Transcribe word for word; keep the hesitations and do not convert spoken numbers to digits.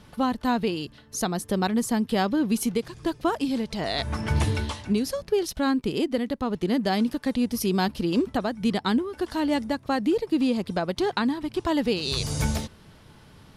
වාර්තාවේ සමස්ත මරණ සංඛ්‍යාව විසි දෙකක් දක්වා ඉහළට. නිව් සවුත් වේල්ස් ප්‍රාන්තයේ දැනට පවතින දෛනික කටයුතු සීමා කිරීම තවත් දින අනූවක කාලයක් දක්වා දීර්ඝ විය හැකි බවට අනාවැකි පළ වේ.